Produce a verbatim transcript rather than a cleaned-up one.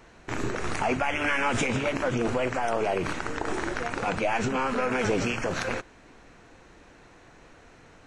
Ahí vale una noche ciento cincuenta dólares. Para quedarse unos dos mesecitos.